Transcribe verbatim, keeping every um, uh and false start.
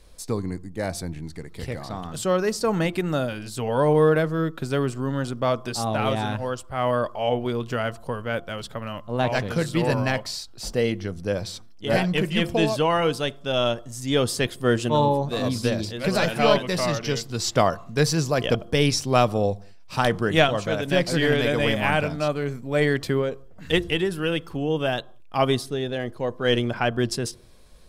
still gonna the gas engine's gonna kick Kicks on. on. So are they still making the Zorro or whatever? Because there was rumors about this oh, thousand yeah. horsepower all-wheel drive Corvette that was coming out. Electric. That could Zorro. be the next stage of this. Yeah, ben, if, if the Zorro is like the Z oh six version oh, of this, this. because I feel like this car, is dude. just the start. This is like yeah. the base level hybrid yeah, Corvette. Yeah, I'm sure the next year then they add another layer to it. it. It is really cool that obviously they're incorporating the hybrid system.